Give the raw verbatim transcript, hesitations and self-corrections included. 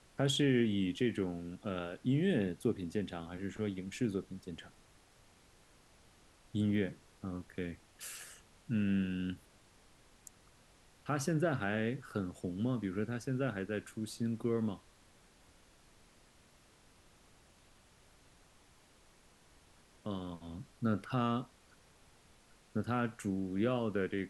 它是以这种呃音乐作品见长，还是说影视作品见长？音乐，OK，嗯，他现在还很红吗？比如说他现在还在出新歌吗？哦，那他那他主要的这